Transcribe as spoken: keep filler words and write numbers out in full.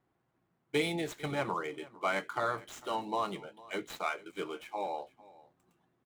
Bain is commemorated by a carved stone monument outside the village hall.